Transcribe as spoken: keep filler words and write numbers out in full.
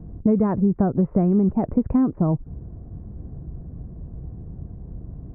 No doubt he felt the same and kept his counsel.